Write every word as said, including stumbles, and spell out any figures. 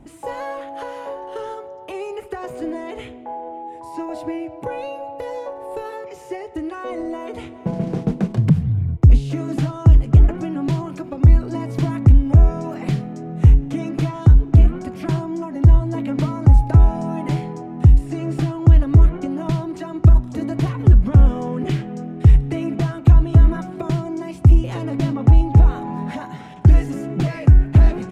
I'm in the stars tonight, so watch me bring the fire, set the night light. Shoes on, get up in the morning, cup of milk, let's rock and roll. King out, kick the drum, rolling on like a rolling stone. Sing song when I'm walking home, jump up to the top of the brown. Ding dong, call me on my phone, nice tea and I get my ping pong. This is